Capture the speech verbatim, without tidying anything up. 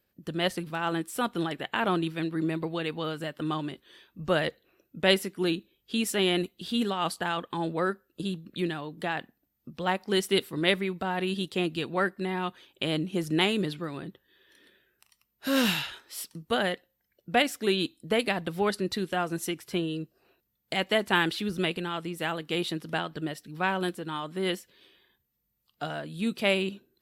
domestic violence, something like that. I don't even remember what it was at the moment. But basically, he's saying he lost out on work. He, you know, got blacklisted from everybody. He can't get work now, and his name is ruined. But basically, they got divorced in two thousand sixteen. At that time, she was making all these allegations about domestic violence and all this. Uh, U K